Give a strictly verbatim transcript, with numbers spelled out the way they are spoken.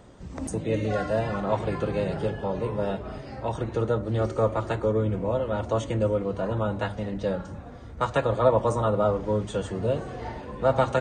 Superligada mana oxirgi turga kelib qoldik va oxirgi turda Bunyodkor Paxtakor o'yini bor va Toshkentda bo'lib o'tadi. Mening taxminimcha Paxtakor g'alaba qozonadi baribir bu uchrashuvda va Paxtakor